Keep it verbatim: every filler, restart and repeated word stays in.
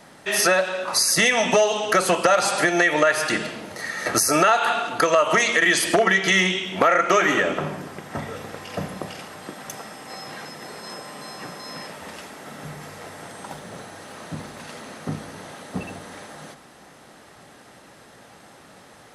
Это символ государственной власти, знак главы Республики Мордовия.